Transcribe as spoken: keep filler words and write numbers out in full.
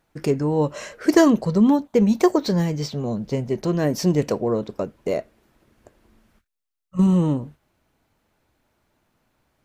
けど、普段子供って見たことないですもん。全然都内に住んでた頃とかって。うん。